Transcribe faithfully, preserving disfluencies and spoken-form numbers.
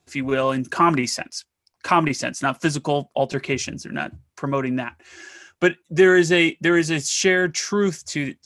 if you will, in comedy sense, comedy sense, not physical altercations. They're not promoting that. But there is a there is a shared truth to